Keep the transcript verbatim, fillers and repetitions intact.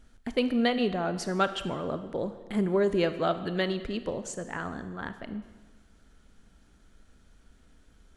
"I think many dogs are much more lovable and worthy of love than many people," said Alan, laughing.